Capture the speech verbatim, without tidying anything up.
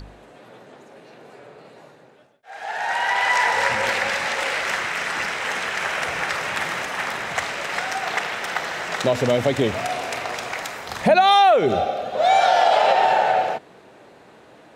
Nice, man. Thank you. Hello!